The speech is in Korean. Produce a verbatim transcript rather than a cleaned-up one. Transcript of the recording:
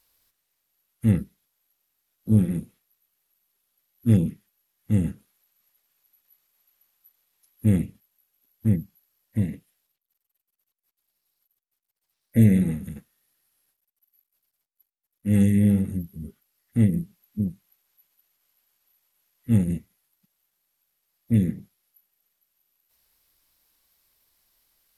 음, 음, 음, 음, 음, 음, 음, 음, 음, 음, 음, 음, 음, 음,